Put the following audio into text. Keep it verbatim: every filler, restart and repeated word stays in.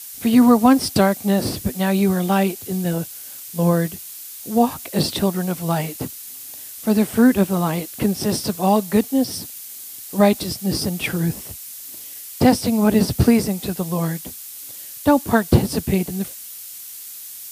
For you were once darkness, but now you are light in the Lord. Walk as children of light. For the fruit of the light consists of all goodness, righteousness, and truth, testing what is pleasing to the Lord. Don't participate in the